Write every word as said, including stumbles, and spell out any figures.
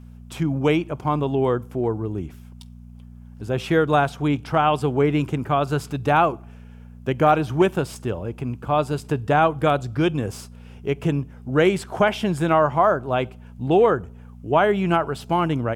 to wait upon the Lord for relief. As I shared last week, trials of waiting can cause us to doubt that God is with us still. It can cause us to doubt God's goodness. It can raise questions in our heart like, Lord, why are you not responding right